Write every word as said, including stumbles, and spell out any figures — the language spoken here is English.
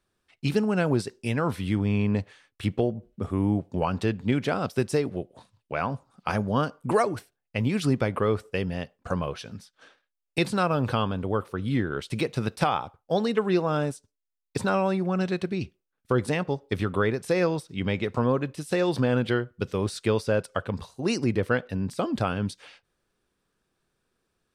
Even when I was interviewing people who wanted new jobs, they'd say, well, well, I want growth. And usually by growth, they meant promotions. It's not uncommon to work for years to get to the top, only to realize it's not all you wanted it to be. For example, if you're great at sales, you may get promoted to sales manager, but those skill sets are completely different, and sometimes